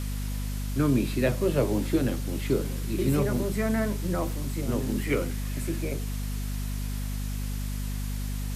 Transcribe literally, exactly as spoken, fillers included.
No, mi, si las cosas funcionan, funcionan. Y, y si, si no, no funcionan, no funcionan. No funcionan. Así que...